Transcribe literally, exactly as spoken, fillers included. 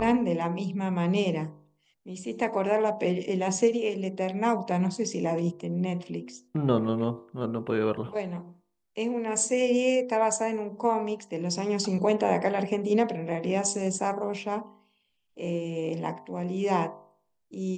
de la misma manera. Me hiciste acordar la, pe- la serie El Eternauta, no sé si la viste en Netflix. No, no, no, no, no podía verlo. Bueno, es una serie, está basada en un cómics de los años cincuenta de acá en la Argentina, pero en realidad se desarrolla eh, en la actualidad. Y